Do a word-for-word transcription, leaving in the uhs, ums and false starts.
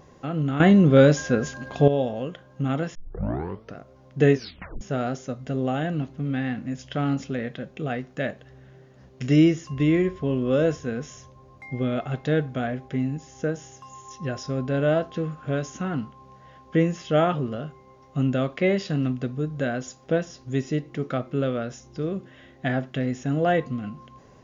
are nine verses called Narasimha. The success of the Lion of Man is translated like that. These beautiful verses were uttered by Princess Yasodhara to her son, Prince Rahula, on the occasion of the Buddha's first visit to Kapilavastu after his enlightenment.